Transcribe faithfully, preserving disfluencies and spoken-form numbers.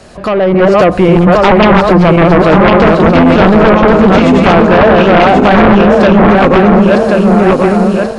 Kolejny stopień awansu zawodowego. To jest